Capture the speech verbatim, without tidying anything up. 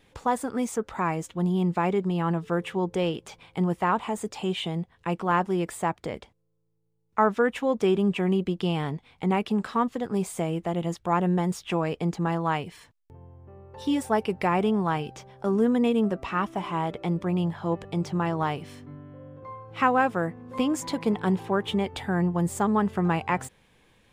pleasantly surprised when he invited me on a virtual date, and without hesitation, I gladly accepted. Our virtual dating journey began, and I can confidently say that it has brought immense joy into my life. He is like a guiding light, illuminating the path ahead and bringing hope into my life. However, things took an unfortunate turn when someone from my ex